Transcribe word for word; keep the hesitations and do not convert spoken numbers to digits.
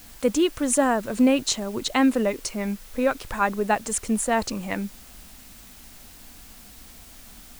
The deep reserve of nature which enveloped him, preoccupied with that disconcerting him.